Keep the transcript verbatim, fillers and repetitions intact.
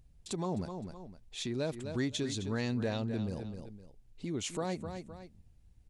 Just a moment. She left breeches and ran down to milk. He was frightened.